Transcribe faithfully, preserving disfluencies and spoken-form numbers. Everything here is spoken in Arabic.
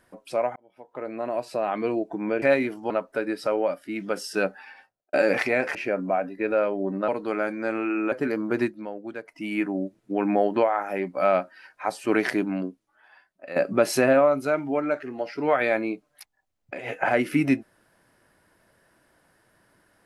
بصراحة بفكر ان انا اصلا اعمله كوميرشال، خايف بقى انا ابتدي اسوق فيه، بس آه، خيال بعد كده. وان برضه لان الامبيدد موجودة كتير و- والموضوع هيبقى حاسه رخم. آه، بس هو زي ما بقول لك المشروع يعني هيفيد